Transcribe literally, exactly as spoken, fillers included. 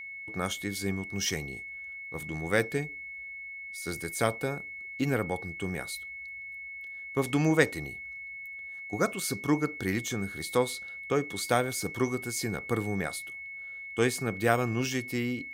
от нашите взаимоотношения в домовете, с децата и на работното място. В домовете ни. Когато съпругът прилича на Христос, той поставя съпругата си на първо място. Той снабдява нуждите й